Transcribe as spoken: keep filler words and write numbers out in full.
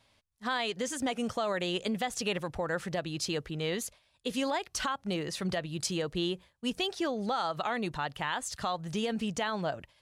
Hi, this is Megan Cloherty, investigative reporter for W T O P News. If you like top news from W T O P, we think you'll love our new podcast called the D M V Download.